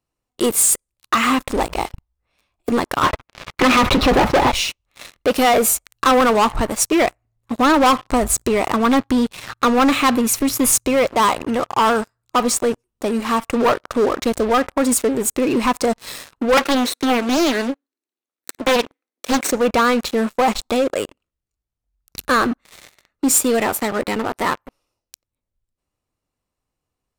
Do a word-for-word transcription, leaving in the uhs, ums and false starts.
it's, I have to let go and let God. And I have to kill that flesh because I want to walk by the Spirit. I want to walk by the Spirit. I want to be, I want to have these fruits of the Spirit that, you know, are obviously that you have to work towards. You have to work towards these fruits of the Spirit. You have to work on your spirit man that takes away dying to your flesh daily. Um, let me see what else I wrote down about that.